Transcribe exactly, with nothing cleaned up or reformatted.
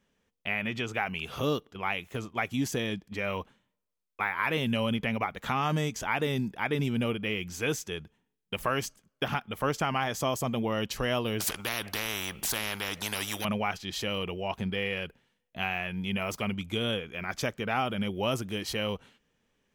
and it just got me hooked. Like, cause like you said, Joe, like I didn't know anything about the comics. I didn't, I didn't even know that they existed. The first, the, the first time I had saw something where trailers that day saying that, you know, you want to watch this show, The Walking Dead, and, you know, it's going to be good. And I checked it out and it was a good show.